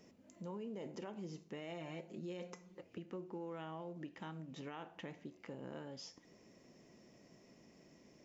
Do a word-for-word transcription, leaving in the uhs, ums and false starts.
knowing that drug is bad, yet people go around become drug traffickers.